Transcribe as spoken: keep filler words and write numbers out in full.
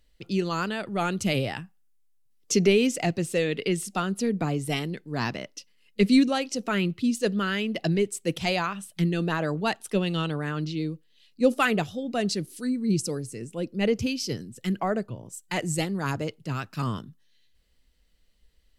Ilana Rantea. Today's episode is sponsored by Zen Rabbit. If you'd like to find peace of mind amidst the chaos and no matter what's going on around you, you'll find a whole bunch of free resources like meditations and articles at zen rabbit dot com.